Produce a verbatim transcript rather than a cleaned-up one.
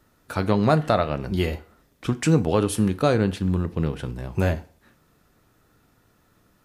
가격만 따라가는. 예. 둘 중에 뭐가 좋습니까? 이런 질문을 보내오셨네요. 네.